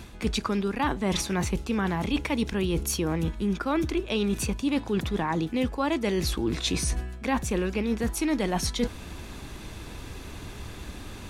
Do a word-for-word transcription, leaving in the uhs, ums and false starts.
che ci condurrà verso una settimana ricca di proiezioni, incontri e iniziative culturali nel cuore del Sulcis, grazie all'organizzazione dell'associazione